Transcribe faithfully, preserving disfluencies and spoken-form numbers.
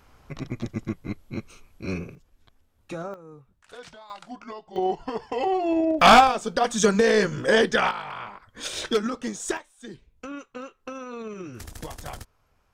Go. Eda, good luck. Oh. Ah, so that is your name, Eda. You're looking sexy. Mm-mm-mm. What up?